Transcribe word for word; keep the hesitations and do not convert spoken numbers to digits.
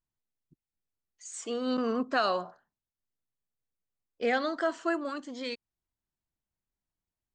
Sim, então, eu nunca fui muito de.